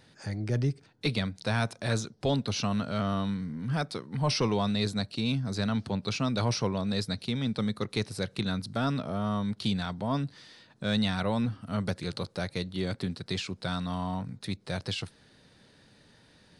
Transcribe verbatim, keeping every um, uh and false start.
engedik. Igen, tehát ez pontosan, öm, hát hasonlóan néz neki, azért nem pontosan, de hasonlóan néz neki, mint amikor kétezer-kilencben öm, Kínában ö, nyáron ö, betiltották egy tüntetés után a Twittert és a